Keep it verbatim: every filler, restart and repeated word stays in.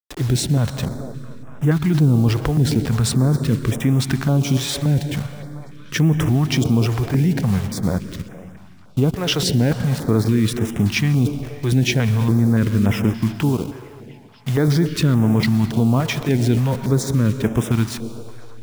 і безсмертям. Як людина може помислити безсмертя, постійно стикаючись зі смертю? Чому творчість може бути ліками від смерті? Як наша смертність, вразливість та скінченність визначають головні нерви нашої культури? Як життя ми можемо тлумачити як зерно безсмертя посеред